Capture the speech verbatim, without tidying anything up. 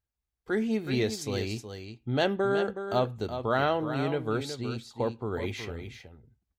Previously, Previously member, member of the, of Brown, the Brown University, University Corporation. Corporation.